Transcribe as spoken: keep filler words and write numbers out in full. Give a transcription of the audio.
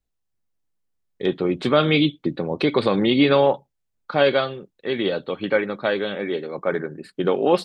えっと、一番右って言っても結構その右の海岸エリアと左の海岸エリアで分かれるんですけど、オース